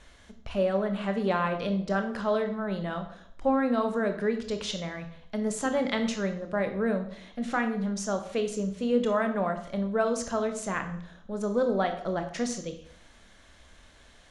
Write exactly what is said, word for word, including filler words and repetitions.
Pale and heavy-eyed in dun-colored merino, poring over a Greek dictionary, and the sudden entering the bright room and finding himself facing Theodora North in rose-colored satin was a little like electricity.